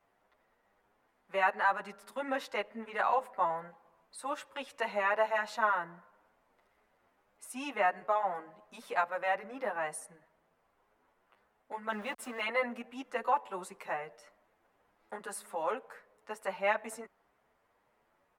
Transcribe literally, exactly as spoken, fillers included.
werden aber die Trümmerstätten wieder aufbauen. So spricht der Herr, der Herrscher. Sie werden bauen, ich aber werde niederreißen. Und man wird sie nennen Gebiet der Gottlosigkeit und das Volk, das der Herr bis in